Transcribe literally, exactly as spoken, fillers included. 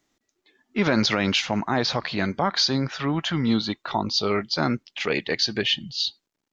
Events ranged from ice hockey and boxing through to music concerts and trade exhibitions.